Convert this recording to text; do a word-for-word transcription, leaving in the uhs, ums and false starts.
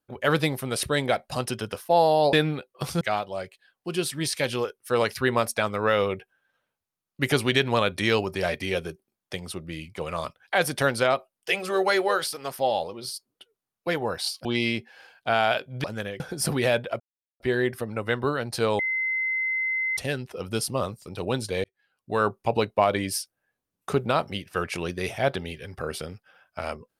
everything from the spring got punted to the fall. Then got like, we'll just reschedule it for like three months down the road because we didn't want to deal with the idea that things would be going on. As it turns out, things were way worse in the fall. It was way worse. We, uh, and then it, so we had a period from November until tenth of this month, until Wednesday, where public bodies could not meet virtually. They had to meet in person. Um,